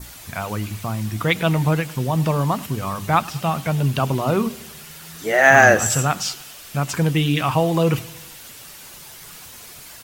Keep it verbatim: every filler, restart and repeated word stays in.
uh, where you can find the Great Gundam Project for one dollar a month. We are about to start Gundam double O. Yes. Um, so that's that's going to be a whole load of